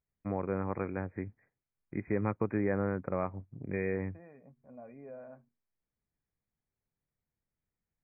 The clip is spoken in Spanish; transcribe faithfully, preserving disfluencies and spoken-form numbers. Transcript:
como órdenes horribles así. Y si es más cotidiano en el trabajo. Eh, Sí, en la vida.